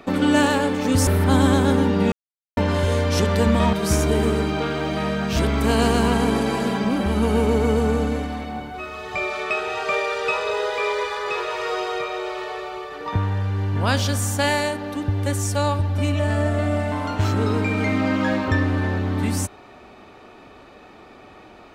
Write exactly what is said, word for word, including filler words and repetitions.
Jusqu'à la fin du je te mens, tu sais, je t'aime. Moi je sais tous tes sortilèges, tu sais.